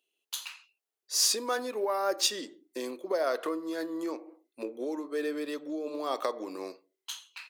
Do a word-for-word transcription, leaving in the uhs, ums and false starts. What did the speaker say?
Simanyi lwaki enkuba yatonnya nnyo mu gw'olubereberye gw'omwaka guno.